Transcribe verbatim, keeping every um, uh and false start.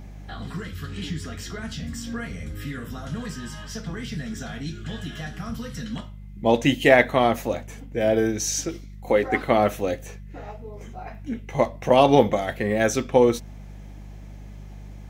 Great for issues like scratching, spraying, fear of loud noises, separation anxiety, multi-cat conflict, and mu- multi-cat conflict. That is quite problem, the conflict. Problem barking. P- problem barking, as opposed